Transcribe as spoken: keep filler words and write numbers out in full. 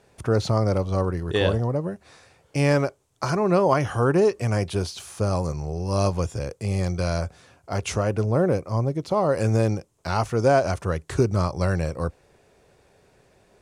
after a song that I was already recording yeah. or whatever. And I don't know, I heard it and I just fell in love with it. And uh, I tried to learn it on the guitar. And then after that, after I could not learn it or